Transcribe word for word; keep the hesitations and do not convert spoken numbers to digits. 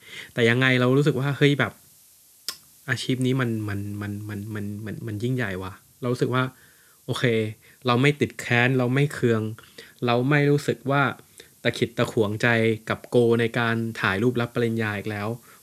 แต่ยังไงเรารู้สึกว่าเฮ้ยแบบอาชีพนี้มันมันมันมันมันมันมันยิ่งใหญ่ว่ะเรารู้สึกว่าโอเคเราไม่ติดแค้นเราไม่เคืองเราไม่รู้สึกว่าตะขิดตะขวงใจกับโกในการถ่ายรูปรับปริญญาอีกแล้ว